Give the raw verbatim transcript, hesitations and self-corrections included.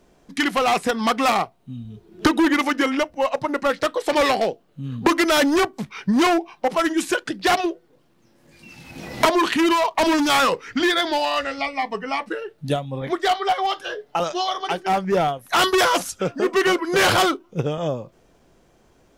kilifa laa seen mag laa. te guy gi dafa jël lépp ëpp na pare teg ko sama loxo. bëgg naa ñëpp ñëw ba pare ñu seq jàmm. amul xiiroo amul ñaayoo lii rek moo woo ne lan laa bëgg laa pee. jàmm rek mu jàmm laay wootee. moo war ma ak ambiance. ambiance ñu bëggal bu neexal.